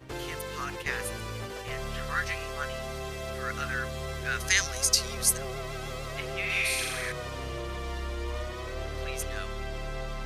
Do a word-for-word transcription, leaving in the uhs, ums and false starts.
Kids podcasts and charging money for other uh, families to use them. If you use